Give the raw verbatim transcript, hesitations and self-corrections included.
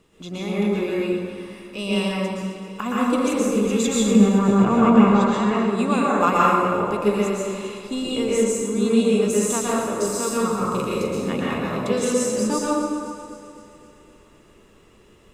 engineering degree, and I look at his pictures and I'm like, oh my gosh, you are Bible, because he is reading this stuff that was so complicated tonight. I just so